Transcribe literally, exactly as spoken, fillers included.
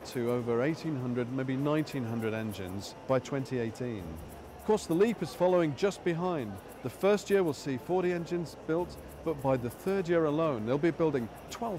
to over eighteen hundred, maybe nineteen hundred engines by twenty eighteen. Of course, the LEAP is following just behind. The first year will see forty engines built, but by the third year alone, they'll be building twelve